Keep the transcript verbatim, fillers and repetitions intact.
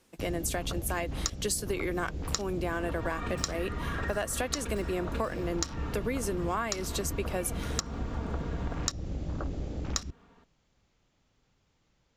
in and stretch inside, just so that you're not cooling down at a rapid rate. But that stretch is going to be important, and the reason why is just because